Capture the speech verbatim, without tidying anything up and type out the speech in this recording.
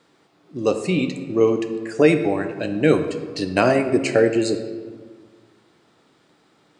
Lafitte wrote Claiborne a note denying the charges of